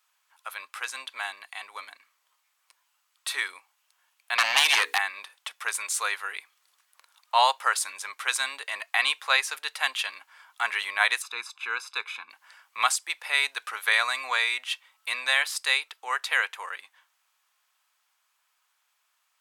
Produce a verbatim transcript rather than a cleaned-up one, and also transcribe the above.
of imprisoned men and women. Two, an immediate end to prison slavery. All persons imprisoned in any place of detention under United States jurisdiction must be paid the prevailing wage in their state or territory